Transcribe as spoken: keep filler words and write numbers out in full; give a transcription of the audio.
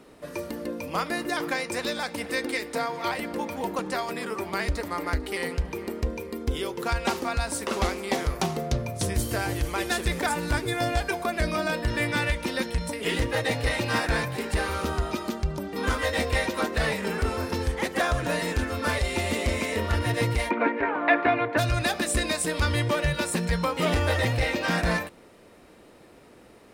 Mameja kaitelela kiteke tau aipupu okota oniru rumaite mama King. Yokana palasi kuangiro. Sister imagine. Inatika langiro redu kone ngola didengare kile kiti. Ilipedeke ngara kitao. Mamedeke kota iruru. Eta ula iruru mai. Mamedeke kota. Etalu talu nebisine si mami bore la sete bobo. Ilipedeke ngara.